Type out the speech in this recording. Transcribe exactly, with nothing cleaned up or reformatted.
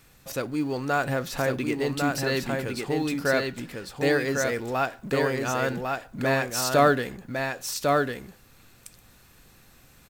that we will not have time to get into today because holy crap, because there is a lot going on. Matt starting. Matt starting.